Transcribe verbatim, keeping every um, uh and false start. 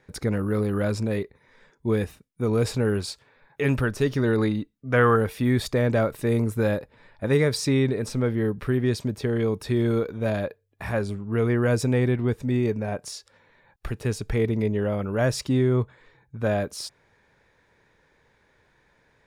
It's going to really resonate with the listeners. In particularly, there were a few standout things that I think I've seen in some of your previous material too that has really resonated with me, and that's participating in your own rescue. That's